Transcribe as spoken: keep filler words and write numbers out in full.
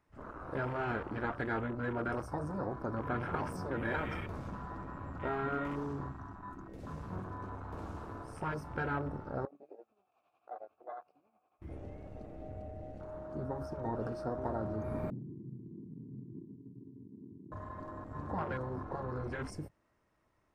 Ela irá pegar o emblema dela sozinha. Opa, deu pra jogar o sonho dela. Um, só esperar ela pular aqui. E vamos embora, deixar ela paradinha. Qual é o qual é o jeito se